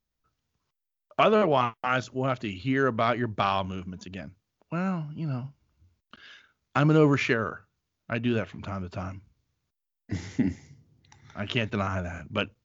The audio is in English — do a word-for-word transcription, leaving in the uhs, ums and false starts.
Otherwise, we'll have to hear about your bowel movements again. Well, you know, I'm an oversharer. I do that from time to time. I can't deny that. But